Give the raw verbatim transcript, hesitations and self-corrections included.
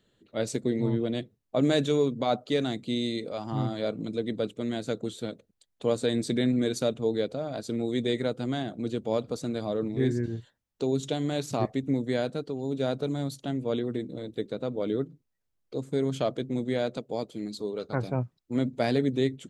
ऐसे कोई मूवी हाँ। बने। और मैं जो बात किया ना कि हम्म। हाँ यार, मतलब कि बचपन में ऐसा कुछ थोड़ा सा इंसिडेंट मेरे साथ हो गया था। ऐसे मूवी देख रहा था मैं, मुझे बहुत पसंद है हॉरर जी मूवीज। जी जी तो उस टाइम मैं जी। शापित मूवी आया था, तो वो ज़्यादातर मैं उस टाइम बॉलीवुड देखता था, बॉलीवुड। तो फिर वो शापित मूवी आया था, बहुत फेमस हो रखा था। अच्छा। मैं पहले भी देख